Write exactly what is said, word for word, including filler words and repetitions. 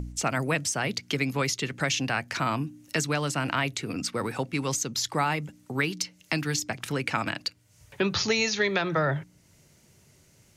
It's on our website, giving voice to depression dot com, as well as on iTunes, where we hope you will subscribe, rate, and respectfully comment. And please remember,